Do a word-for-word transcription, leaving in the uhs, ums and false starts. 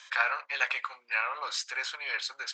en la que combinaron los tres universos de